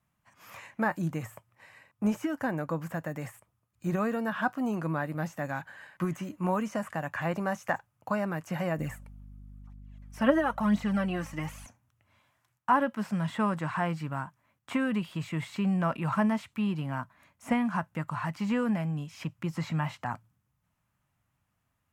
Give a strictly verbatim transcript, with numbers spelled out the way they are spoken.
まあいいです。にしゅうかんのご無沙汰です。いろいろなハプニングもありましたが、無事モーリシャスから帰りました。小山千早です。それでは今週のニュースです。アルプスの少女ハイジはチューリッヒ出身のヨハナ・シュピーリがせんはっぴゃくはちじゅうねんに執筆しました。